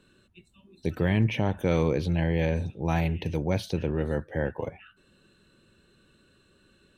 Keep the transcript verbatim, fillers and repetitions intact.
The Gran Chaco is an area lying to the west of the river Paraguay.